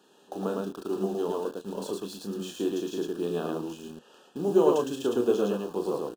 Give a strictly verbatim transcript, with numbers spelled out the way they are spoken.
dokumenty, które mówią o takim osobistym świecie cierpienia ludzi. Mówią oczywiście o wydarzeniach pozowych.